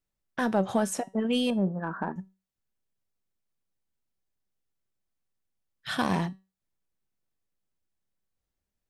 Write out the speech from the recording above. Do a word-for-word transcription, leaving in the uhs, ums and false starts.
อ่าแบบ host family อะไรอย่างเงี้ยเหรอคะค่ะ